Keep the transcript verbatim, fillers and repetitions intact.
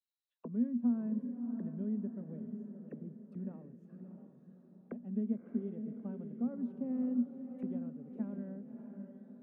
A million times in a million different ways. They do not listen. And they get creative. They climb on the garbage can to get onto the counter.